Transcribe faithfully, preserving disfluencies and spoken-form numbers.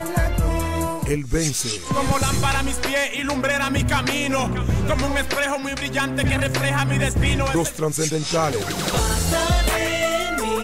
Él vence. Como lámpara a mis pies y lumbrera mi camino, como un espejo muy brillante que refleja mi destino. Los trascendentales.